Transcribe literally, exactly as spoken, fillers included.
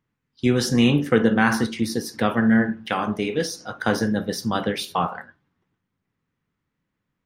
He was named for the Massachusetts governor John Davis, a cousin of his mother's father.